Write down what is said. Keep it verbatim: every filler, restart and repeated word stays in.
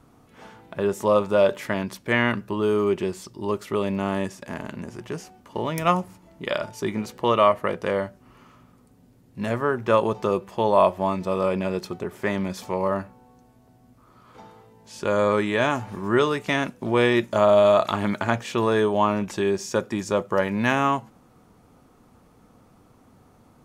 I just love that transparent blue. It just looks really nice. And is it just pulling it off? Yeah, so you can just pull it off right there. Never dealt with the pull-off ones, although I know that's what they're famous for. So yeah, really can't wait. Uh, I'm actually wanted to set these up right now.